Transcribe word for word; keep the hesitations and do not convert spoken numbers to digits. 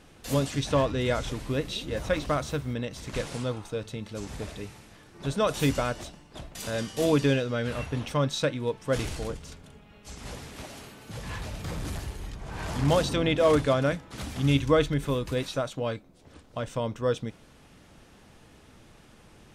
once we start the actual glitch. Yeah, it takes about seven minutes to get from level thirteen to level fifty. So it's not too bad. Um, all we're doing at the moment, I've been trying to set you up ready for it. You might still need oregano. You need rosemary for the glitch, that's why I farmed rosemary.